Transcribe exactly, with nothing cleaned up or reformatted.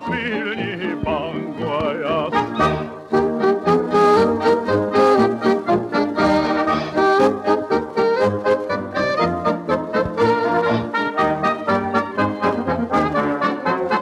pilni banguoja.